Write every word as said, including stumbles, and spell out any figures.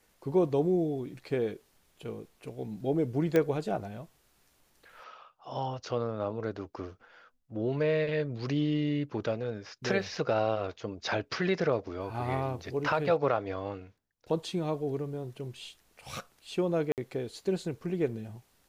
그거 너무 이렇게 저 조금 몸에 무리 되고 하지 않아요? 어, 저는 아무래도 그 몸의 무리보다는 네. 스트레스가 좀 잘 풀리더라고요. 그게 아, 이제 그걸 이렇게 타격을 하면. 펀칭하고 그러면 좀 확 시원하게 이렇게 스트레스는 풀리겠네요.